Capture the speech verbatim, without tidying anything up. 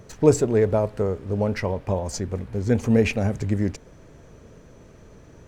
explicitly about the, the one-child policy, but there's information I have to give you.